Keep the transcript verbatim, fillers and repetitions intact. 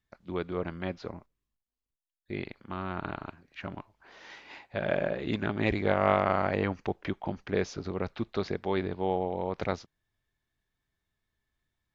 due, due ore e mezzo, sì, ma diciamo eh, in America è un po' più complesso, soprattutto se poi devo trasmettere.